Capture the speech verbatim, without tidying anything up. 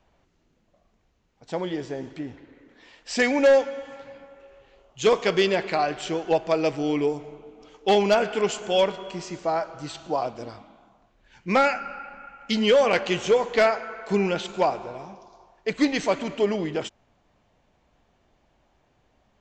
Facciamo gli esempi. Se uno gioca bene a calcio o a pallavolo o un altro sport che si fa di squadra, ma ignora che gioca con una squadra e quindi fa tutto lui da solo,